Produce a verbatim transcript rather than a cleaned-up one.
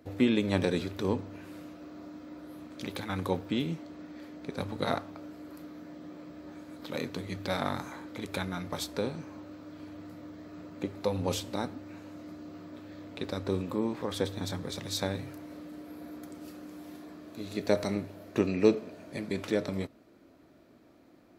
copy linknya dari YouTube. Di kanan copy, kita buka. Setelah itu kita klik kanan paste, klik tombol start. Kita tunggu prosesnya sampai selesai. Kita download M P tiga atau